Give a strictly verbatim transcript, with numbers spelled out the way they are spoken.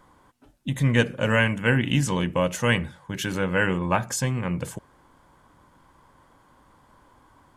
You can get around very easily by train, which is a very relaxing and affordable